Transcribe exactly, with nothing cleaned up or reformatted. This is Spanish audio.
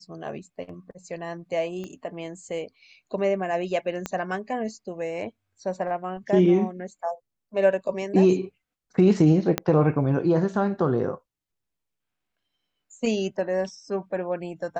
una vista impresionante ahí y también se come de maravilla, pero en Salamanca no estuve, ¿eh? O sea, Salamanca no, Sí, no he estado. ¿Me lo recomiendas? y sí, sí, re- te lo recomiendo. ¿Y has estado en Toledo? Sí, Toledo es súper bonito